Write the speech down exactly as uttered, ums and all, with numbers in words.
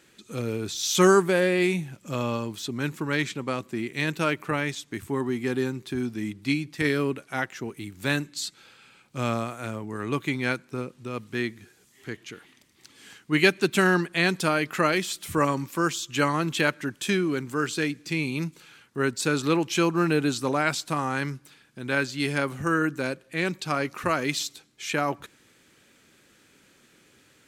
a survey of some information about the Antichrist before we get into the detailed actual events. Uh, uh, we're looking at the, the big picture. We get the term Antichrist from First John chapter two and verse eighteen, where it says, "Little children, it is the last time, and as ye have heard that Antichrist shall come."